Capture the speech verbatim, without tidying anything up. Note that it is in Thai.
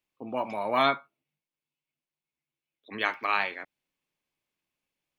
ผมบอกหมอว่า ผมอยากตายครับ